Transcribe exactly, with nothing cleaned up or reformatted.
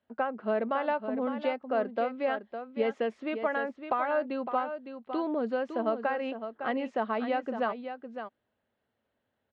ताका घरमालक म्हूण जें कर्तव्य यशस्वीपणान पाळो दिवपाक तूं म्हजो सहकारी आनी सहाय्यक जावं।